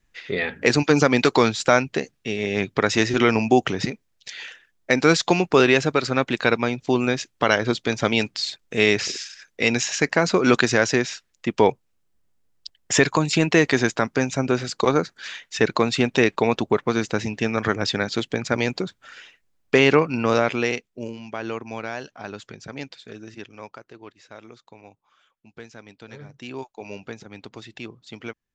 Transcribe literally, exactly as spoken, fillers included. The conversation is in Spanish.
Bien. Es un pensamiento constante, eh, por así decirlo, en un bucle, ¿sí? Entonces, ¿cómo podría esa persona aplicar mindfulness para esos pensamientos? Es, en ese caso, lo que se hace es, tipo, ser consciente de que se están pensando esas cosas, ser consciente de cómo tu cuerpo se está sintiendo en relación a esos pensamientos, pero no darle un valor moral a los pensamientos, es decir, no categorizarlos como un pensamiento negativo, como un pensamiento positivo, simplemente.